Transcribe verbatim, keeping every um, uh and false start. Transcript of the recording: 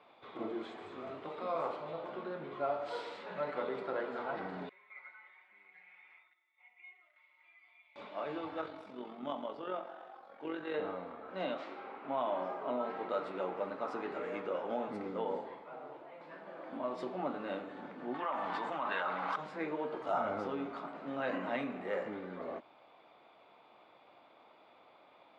プロデュースするとか、そんなことでみんな何かできたらいいなっていう。アイドル活動、まあまあそれはこれでね、うん、まああの子たちがお金稼げたらいいとは思うんですけど、うん、まあそこまでね、僕らもそこまであの稼ごうとか、うん、そういう考えないんで。うん